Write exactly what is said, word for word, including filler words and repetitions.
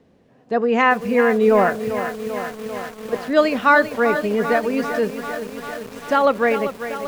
that we have here in New York. What's really heartbreaking is that we used to celebrate